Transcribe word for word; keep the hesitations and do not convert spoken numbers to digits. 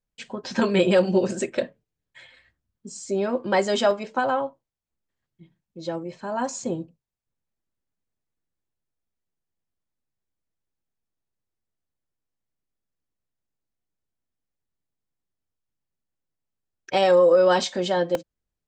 Escuto também a música. Sim, eu- mas eu já ouvi falar, já ouvi falar sim. É, eu, eu acho que eu já devo.